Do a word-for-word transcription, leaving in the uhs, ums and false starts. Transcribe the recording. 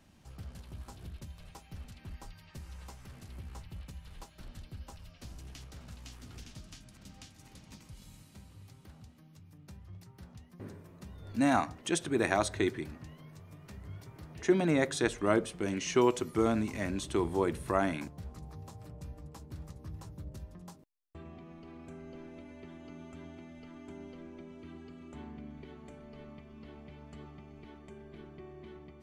Now, just a bit of housekeeping. Trim any excess ropes, being sure to burn the ends to avoid fraying.